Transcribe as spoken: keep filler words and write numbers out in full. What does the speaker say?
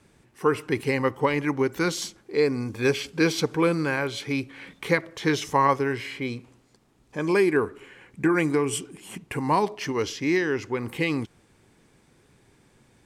First became acquainted with this in this discipline as he kept his father's sheep. And later, during those tumultuous years when King